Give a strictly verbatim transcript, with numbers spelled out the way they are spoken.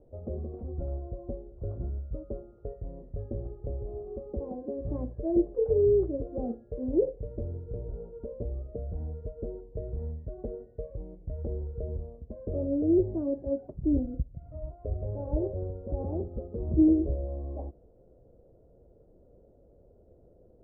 Sound of T. L, L, T.